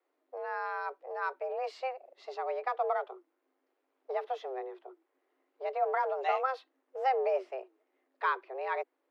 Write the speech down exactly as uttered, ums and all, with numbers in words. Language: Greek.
να, να απειλήσει συσσαγωγικά τον πρώτο. Γι' αυτό συμβαίνει αυτό. Γιατί ο Μπράντον ναι. Τόμας δεν πείθει κάποιον.